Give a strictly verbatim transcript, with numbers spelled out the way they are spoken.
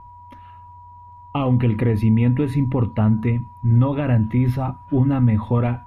Aunque el crecimiento es importante, no garantiza una mejora